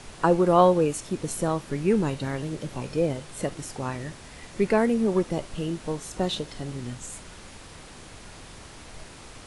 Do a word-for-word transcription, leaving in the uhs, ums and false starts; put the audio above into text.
"I would always keep a cell for you, my darling, if I did," said the squire, regarding her with that painful, special tenderness.